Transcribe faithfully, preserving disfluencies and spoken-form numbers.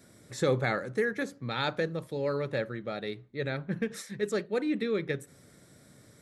So power. They're just mopping the floor with everybody, you know? It's like, what do you do against